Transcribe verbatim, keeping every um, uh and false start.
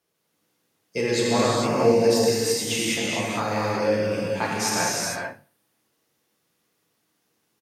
It is one of the oldest institutions of higher learning in Pakistan.